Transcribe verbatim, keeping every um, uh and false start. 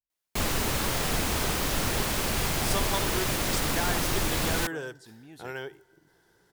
Some punk groups are just guys getting together to, I don't know,